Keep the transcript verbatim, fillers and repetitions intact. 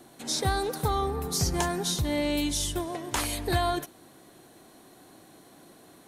伤痛向谁说？老天